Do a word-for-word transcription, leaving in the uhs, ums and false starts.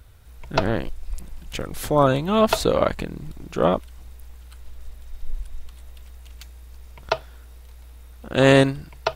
Alright, turn flying off so I can drop. And